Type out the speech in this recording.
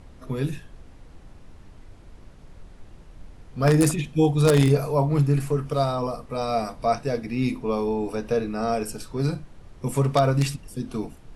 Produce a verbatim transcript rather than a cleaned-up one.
com ele. Mas desses poucos aí, alguns deles foram para para parte agrícola ou veterinária, essas coisas? Ou foram para a área de feito?